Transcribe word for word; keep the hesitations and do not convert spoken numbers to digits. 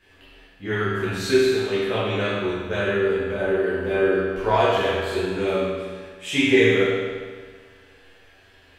you're consistently coming up with better and better and better projects. And um, she gave a